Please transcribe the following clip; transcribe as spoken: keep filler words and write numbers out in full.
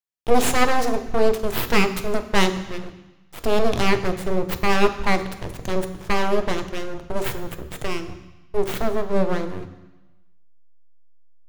In the shadows of the point, he stopped to look back at her, standing out like some inspired architect against the fiery background of innocence and sky, and silver blue water.